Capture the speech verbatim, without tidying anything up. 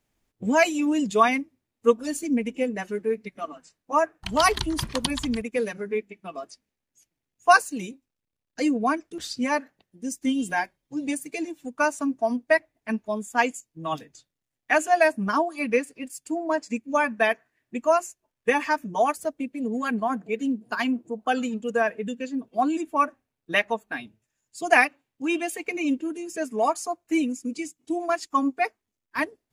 why you will join Progressive Medical Laboratory Technology, or why choose Progressive Medical Laboratory Technology. Firstly, I want to share these things that we basically focus on compact and concise knowledge, as well as nowadays it's too much required that because there have lots of people who are not getting time properly into their education only for lack of time. So that we basically introduce as lots of things which is too much compact and